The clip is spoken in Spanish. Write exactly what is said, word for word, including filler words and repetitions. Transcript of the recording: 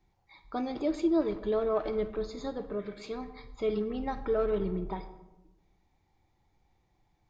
Con el dióxido de cloro en el proceso de producción se elimina cloro elemental.